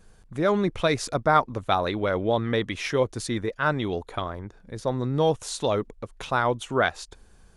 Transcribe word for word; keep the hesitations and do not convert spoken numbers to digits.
The only place about the valley where one may be sure to see the annual kind is on the north slope of Cloud's Rest,